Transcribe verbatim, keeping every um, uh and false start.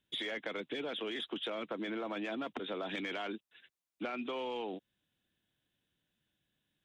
de carreteras. Hoy escuchaba también en la mañana pues a la general dando